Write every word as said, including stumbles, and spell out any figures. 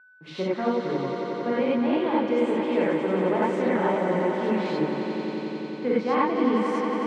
Shikoku, but it may have disappeared from the western island of Kyushu. The Japanese